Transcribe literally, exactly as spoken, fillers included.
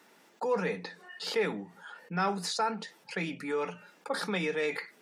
Gored, lliw, nawdd sant, rheibiwr, pwllmeurig,